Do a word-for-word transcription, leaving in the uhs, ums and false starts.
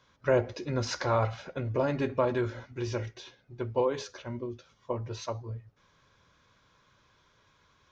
Wrapped in a scarf and blinded by the blizzard, the boy scrambled for the subway.